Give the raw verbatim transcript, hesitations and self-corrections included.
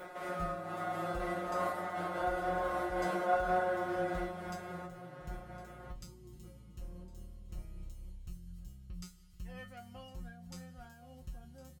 Every morning when I open up